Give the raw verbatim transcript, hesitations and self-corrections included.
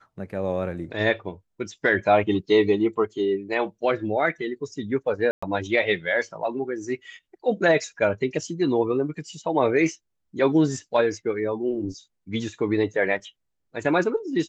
naquela hora ali. É, com, com o despertar que ele teve ali, porque, né, o pós-morte, ele conseguiu fazer a magia reversa, alguma coisa assim. É complexo, cara, tem que assistir de novo. Eu lembro que eu assisti só uma vez, e alguns spoilers que eu vi, alguns vídeos que eu vi na internet. Mas é mais ou menos isso.